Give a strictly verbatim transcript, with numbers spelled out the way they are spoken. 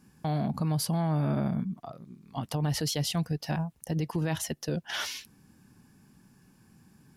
en commençant euh, en ton association que tu as découvert cette